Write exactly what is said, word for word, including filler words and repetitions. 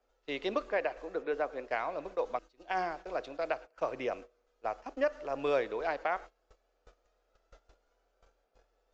Thì cái mức cài đặt cũng được đưa ra khuyến cáo là mức độ bằng chứng A, tức là chúng ta đặt khởi điểm là thấp nhất là mười đối iPad.